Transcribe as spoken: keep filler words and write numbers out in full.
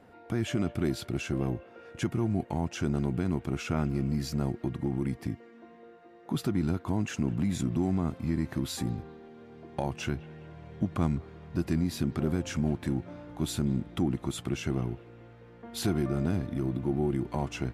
pa je še naprej spraševal, čeprav mu oče na nobeno vprašanje ni znal odgovoriti. Ko sta bila končno blizu doma, je rekel sin: Oče, upam, da te nisem preveč motil, ko sem toliko spraševal. Seveda ne, je odgovoril oče,